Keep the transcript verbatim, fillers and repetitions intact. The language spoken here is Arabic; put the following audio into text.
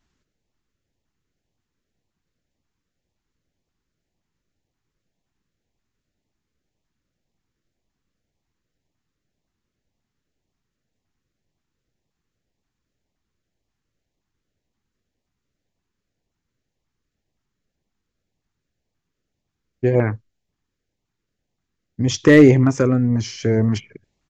ياه. مش تايه مثلا، مش مش